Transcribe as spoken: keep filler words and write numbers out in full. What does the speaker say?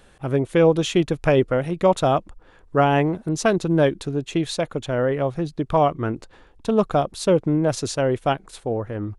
Having filled a sheet of paper, he got up, rang, and sent a note to the chief secretary of his department to look up certain necessary facts for him.